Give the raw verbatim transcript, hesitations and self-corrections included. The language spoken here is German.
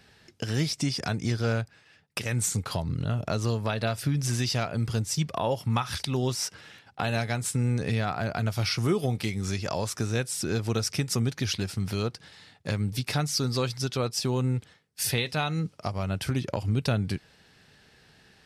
richtig an ihre Grenzen kommen, ne? Also, weil da fühlen sie sich ja im Prinzip auch machtlos einer ganzen, ja, einer Verschwörung gegen sich ausgesetzt, wo das Kind so mitgeschliffen wird. Ähm, wie kannst du in solchen Situationen Vätern, aber natürlich auch Müttern